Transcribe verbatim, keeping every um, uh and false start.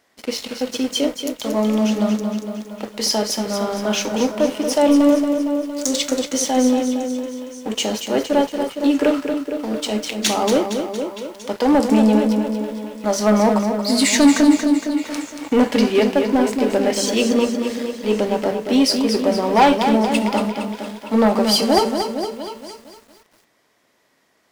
Если хотите, то вам нужно подписаться на нашу группу официальную, ссылочка в описании, участвовать в разных играх, получать баллы, потом обменивать на звонок с девчонками, на привет от нас, либо на сигнал, либо на подписку, либо на лайки, ну, в общем, там много всего.